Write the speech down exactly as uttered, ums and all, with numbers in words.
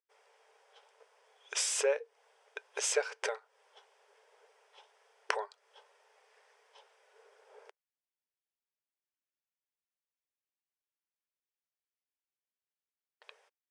C'est certain. Point.